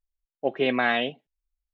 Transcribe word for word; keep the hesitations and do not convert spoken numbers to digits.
โอเคไหม